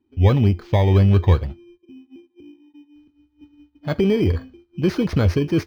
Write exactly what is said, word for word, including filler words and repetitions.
One week following recording. Happy New Year! This week's message is